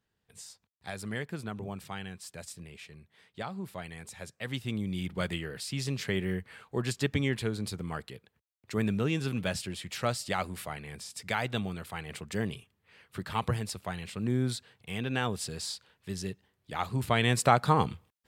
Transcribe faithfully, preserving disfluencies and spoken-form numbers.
As America's number one finance destination, Yahoo Finance has everything you need, whether you're a seasoned trader or just dipping your toes into the market. Join the millions of investors who trust Yahoo Finance to guide them on their financial journey. For comprehensive financial news and analysis, visit yahoo finance dot com.